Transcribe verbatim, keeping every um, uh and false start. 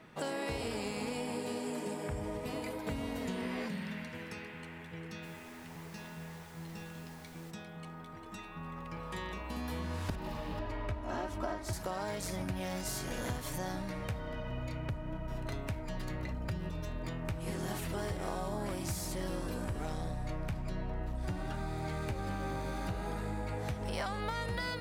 I've got scars and yes, you left them. You left but always still wrong. You're my